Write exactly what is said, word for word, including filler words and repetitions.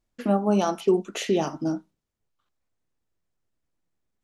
为什么要喂羊蹄，我不吃羊呢？